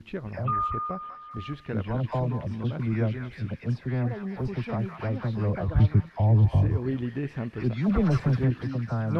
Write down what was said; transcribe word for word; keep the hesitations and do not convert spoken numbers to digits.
Alors, on ne le souhaite pas, mais jusqu'à la production du kilomètre de génocide. Oui, l'idée, c'est un peu ça.